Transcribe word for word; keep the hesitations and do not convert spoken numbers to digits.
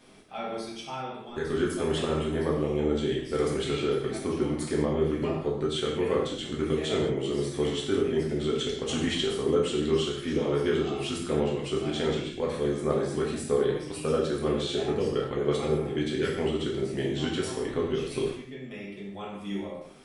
Jako dziecko myślałem, że nie ma dla mnie nadziei. Teraz myślę, że jako istoty ludzkie mamy wybór poddać się albo walczyć. Gdy walczymy, możemy stworzyć tyle pięknych rzeczy. Oczywiście są lepsze i gorsze chwile, ale wierzę, że wszystko można przezwyciężyć. Łatwo jest znaleźć złe historie. Postarajcie znaleźć się te dobre, ponieważ nawet nie wiecie, jak możecie tym zmienić życie swoich odbiorców.